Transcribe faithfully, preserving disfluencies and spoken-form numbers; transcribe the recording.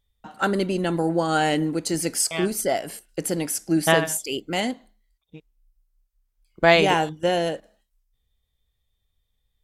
I'm going to be number one, which is exclusive. Yeah. It's an exclusive uh, statement. Right. Yeah. The